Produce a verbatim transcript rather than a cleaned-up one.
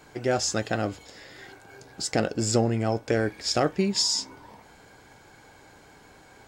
I guess, and I kind of was kind of zoning out there. Star piece?